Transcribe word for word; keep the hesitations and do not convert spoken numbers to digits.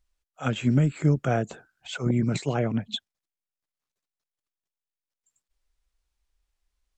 As you make your bed, so you must lie on it.